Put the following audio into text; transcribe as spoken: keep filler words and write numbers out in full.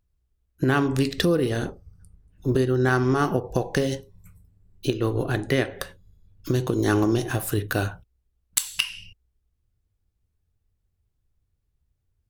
Nam Victoria obedo nam ma opoke i lobo adek me kunyango me Afrika.